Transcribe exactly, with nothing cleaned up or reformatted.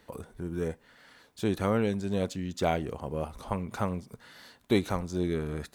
的，对不对？所以台湾人真的要继续加油，好不好？抗抗对抗这个